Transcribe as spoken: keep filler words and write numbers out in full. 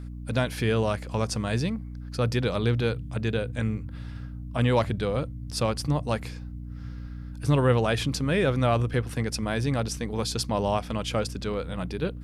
I don't feel like, oh, that's amazing, because I did it, I lived it, I did it, and I knew I could do it. So it's not like, it's not a revelation to me, even though other people think it's amazing. I just think, well, that's just my life, and I chose to do it, and I did it.